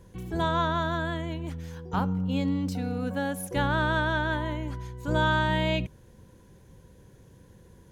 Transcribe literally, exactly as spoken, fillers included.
Fly up into the sky, fly.